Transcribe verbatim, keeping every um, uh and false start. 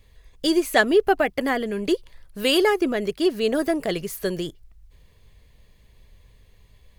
ఇది సమీప పట్టణాల నుండి వేలాది మందికి వినోదం కలిగిస్తుంది.